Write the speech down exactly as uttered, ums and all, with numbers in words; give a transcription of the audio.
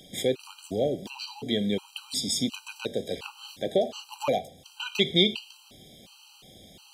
vous faites wow, bonjour, bienvenue à tous ici, d'accord? Voilà. Technique.